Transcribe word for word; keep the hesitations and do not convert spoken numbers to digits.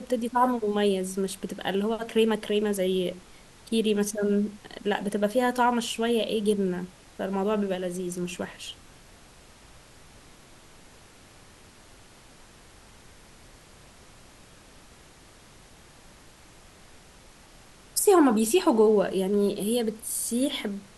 بتدي طعم مميز، مش بتبقى اللي هو كريمة كريمة زي كيري مثلا. لا، بتبقى فيها طعم شوية ايه جبنة، فالموضوع بيبقى لذيذ مش وحش. بصي هما بيسيحوا جوه، يعني هي بتسيح